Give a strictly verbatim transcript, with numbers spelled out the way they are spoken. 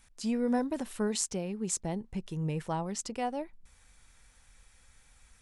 Do you remember the first day we spent picking mayflowers together?